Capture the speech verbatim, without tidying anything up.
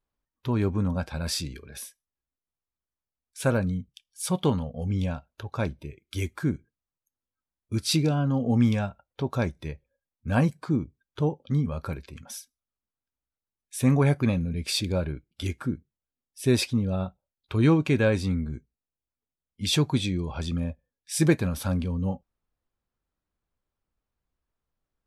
と呼ぶのが正しいようです。さらに、外のお宮と書いて外宮、内側のお宮と書いて内宮とに分かれています。せんごひゃくねんの歴史がある外宮、正式には豊受大神宮、衣食住をはじめすべての産業の